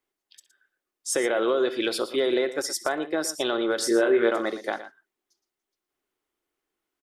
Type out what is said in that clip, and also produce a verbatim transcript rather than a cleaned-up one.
Se graduó de Filosofía y Letras Hispánicas en la Universidad Iberoamericana.